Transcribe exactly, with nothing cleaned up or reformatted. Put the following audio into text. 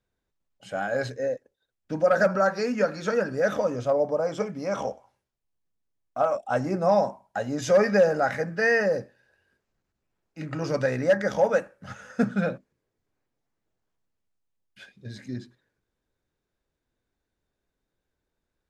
O sea, es... eh, tú, por ejemplo, aquí, yo aquí soy el viejo, yo salgo por ahí, soy viejo. Claro, allí no, allí soy de la gente, incluso te diría que joven. Es que es-